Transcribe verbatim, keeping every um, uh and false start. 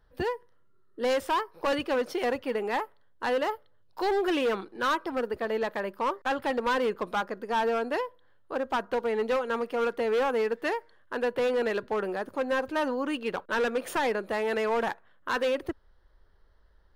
லேசாக கொதிக்க வச்சு இறக்கிடுங்க. அதில் குங்குலியம் நாட்டு மருந்து கடையில் கிடைக்கும், கல்கண்டு மாதிரி இருக்கும் பார்க்கறதுக்கு. அதை வந்து ஒரு பத்தோ பதினஞ்சோ நமக்கு எவ்வளோ தேவையோ அதை எடுத்து அந்த தேங்காய் எண்ணெயில் போடுங்க. அது கொஞ்ச நேரத்தில் அது உருகிடும், நல்லா மிக்ஸ் ஆகிடும் தேங்காய் எண்ணெயோட. அதை எடுத்து